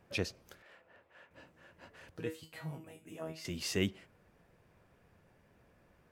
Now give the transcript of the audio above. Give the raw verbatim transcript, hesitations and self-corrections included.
Just. But if you can't make the I C C,